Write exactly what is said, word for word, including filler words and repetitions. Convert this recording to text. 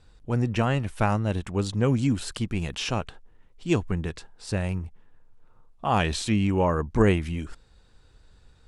When the giant found that it was no use keeping it shut, he opened it, saying, "I see you are a brave youth.